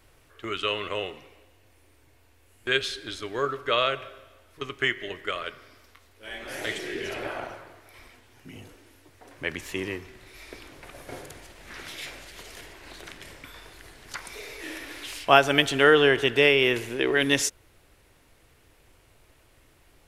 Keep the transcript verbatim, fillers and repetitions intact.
to his own home. This is the word of God for the people of God. Thanks, Thanks be to God. You may be seated. Well, as I mentioned earlier, today is that we're in this